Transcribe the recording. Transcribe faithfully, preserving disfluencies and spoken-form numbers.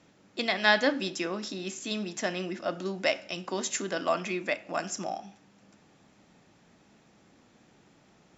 In another video he is seen returning with a blue bag and goes through the laundry rack once more